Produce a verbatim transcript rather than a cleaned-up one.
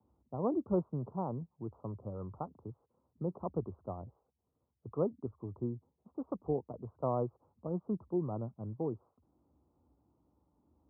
Now, education can, with some care and practice, make up a disguise. The great difficulty is to support that disguise by a suitable manner and voice.